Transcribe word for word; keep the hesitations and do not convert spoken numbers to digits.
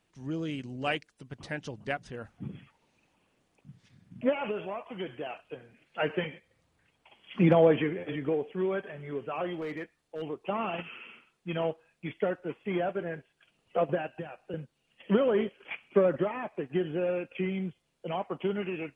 really like the potential depth here. Yeah, there's lots of good depth, and I think, you know, as you as you go through it and you evaluate it over time, you know, you start to see evidence of that depth. And really, for a draft, it gives uh, teams an opportunity to